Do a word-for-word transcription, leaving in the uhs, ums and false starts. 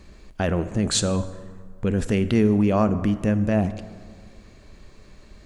I don't think so, but if they do, we ought to beat them back.